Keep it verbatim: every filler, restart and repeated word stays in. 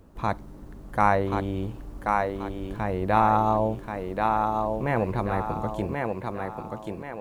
ผัดไก่ไก่ไข่ดาวไข่ดาวแม่ผมทำอะไรผมก็กินแม่ผมทำอะไรผมก็กินแม่